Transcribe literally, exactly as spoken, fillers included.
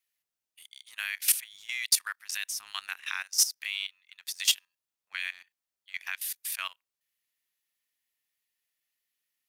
you know, for you to represent someone that has been in a position where you have felt